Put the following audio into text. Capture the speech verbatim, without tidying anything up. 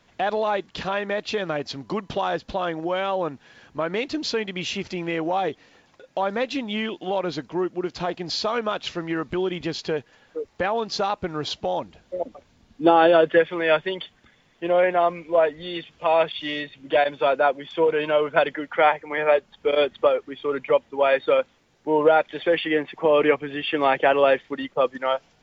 Adelaide came at you and they had some good players playing well and momentum seemed to be shifting their way. I imagine you lot as a group would have taken so much from your ability just to balance up and respond. No, no, definitely. I think, you know, in um like years, past years, games like that, we sort of, you know, we've had a good crack and we've had spurts, but we sort of dropped away. So we were wrapped, especially against a quality opposition like Adelaide Footy Club, you know.